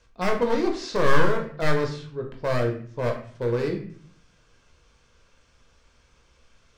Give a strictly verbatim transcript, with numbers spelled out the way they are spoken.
I believe, sir, Alice replied thoughtfully.